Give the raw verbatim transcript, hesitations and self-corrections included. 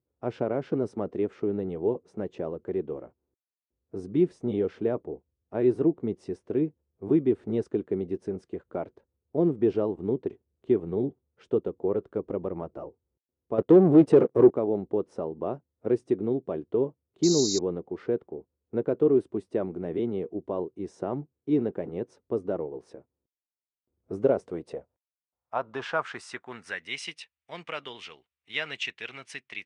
ошарашенно смотревшую на него с начала коридора. Сбив с нее шляпу, а из рук медсестры выбив несколько медицинских карт, он вбежал внутрь, кивнул, что-то коротко пробормотал. Потом вытер рукавом пот со лба, расстегнул пальто, кинул его на кушетку, на которую спустя мгновение упал и сам, и, наконец, поздоровался. «Здравствуйте». Отдышавшись секунд за десять, он продолжил: «Я на четырнадцать тридцать».